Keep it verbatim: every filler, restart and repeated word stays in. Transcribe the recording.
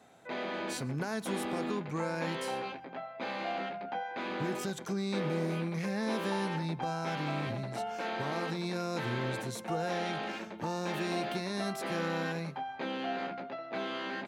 Some nights will sparkle bright with such gleaming heavenly bodies, while the others display a vacant sky.